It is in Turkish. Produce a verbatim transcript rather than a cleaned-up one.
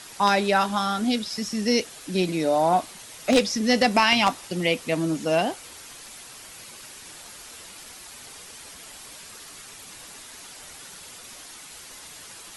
Ayyahan hepsi size geliyor. Hepsinde de ben yaptım reklamınızı.